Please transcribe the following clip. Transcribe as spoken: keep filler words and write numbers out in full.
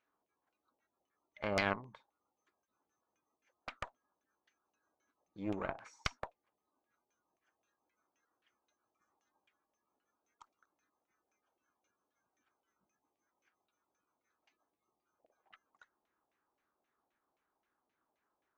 and U S.